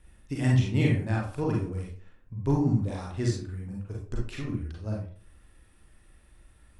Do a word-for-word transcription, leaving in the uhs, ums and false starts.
The engineer, now fully awake, boomed out his agreement with peculiar delay.